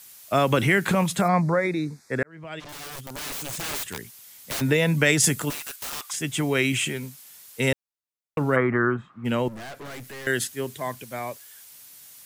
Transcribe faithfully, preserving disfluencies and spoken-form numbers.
Uh, but here comes Tom Brady, and everybody knows the rest is history. And then basically the situation in the Raiders, you know, that right there is still talked about